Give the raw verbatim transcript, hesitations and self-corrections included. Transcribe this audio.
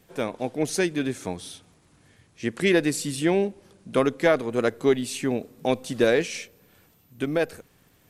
En Conseil de défense, j'ai pris la décision, dans le cadre de la coalition anti-Daesh, de mettre